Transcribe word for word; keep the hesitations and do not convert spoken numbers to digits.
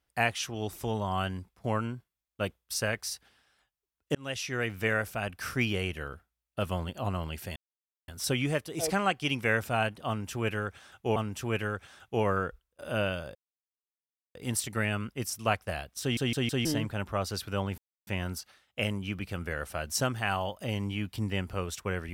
actual full-on porn, like sex, unless you're a verified creator of only on OnlyFans. So you have to. It's kind of like getting verified on Twitter or on Twitter or uh, Instagram. It's like that. So you so you so you mm-hmm. same kind of process with OnlyFans, and you become verified somehow, and you can then post whatever you